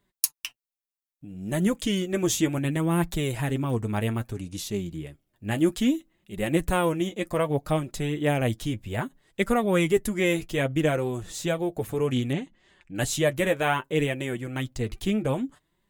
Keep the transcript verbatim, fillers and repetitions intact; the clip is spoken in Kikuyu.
Nanyuki nĩ mũciĩ mũnene wake harĩ maũndũ marĩa matũrigicĩirie. Nanyuki ĩrĩa nĩ taũni ĩkoragwo kaunti ya Laikipia, ĩkoragwo ĩ gĩtugĩ kĩa mbirarũ cia gũkũ bũrũri-inĩ na cia Ngeretha ĩrĩa nĩyo United Kingdom,